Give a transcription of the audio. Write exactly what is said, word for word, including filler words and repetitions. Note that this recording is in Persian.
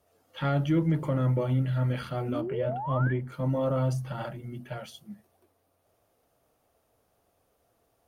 تعجب میکنم با این همه خلاقیت آمریکا ما را از تحریم میترسونه.